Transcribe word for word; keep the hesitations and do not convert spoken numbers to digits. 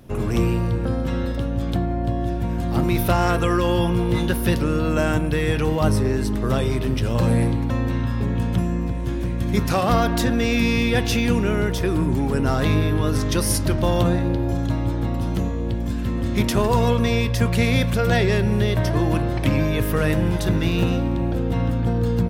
Green. And me father owned a fiddle and it was his pride and joy. He taught to me a tune or two when I was just a boy. He told me to keep playing, it would be a friend to me.